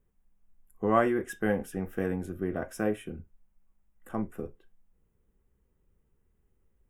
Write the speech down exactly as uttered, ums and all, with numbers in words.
Or are you experiencing feelings of relaxation, comfort?